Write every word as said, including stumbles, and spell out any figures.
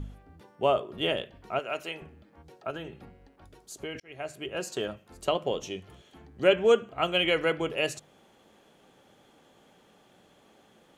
Well, yeah, I, I think I think Spirit Tree has to be S tier. It teleports you. Redwood, I'm gonna go Redwood S.